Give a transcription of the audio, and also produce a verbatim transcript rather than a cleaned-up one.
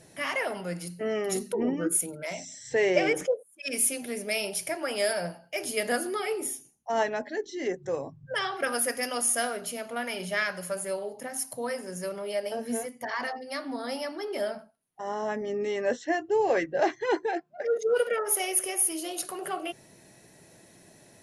caramba de de tudo, Uhum. assim, né. Eu Sei. esqueci simplesmente que amanhã é Dia das Mães. Ai, não acredito. Não, pra você ter noção, eu tinha planejado fazer outras coisas, eu não ia nem Aham. visitar a minha mãe amanhã. Ai, menina, você é doida. Eu juro pra você, esqueci. Gente, como que alguém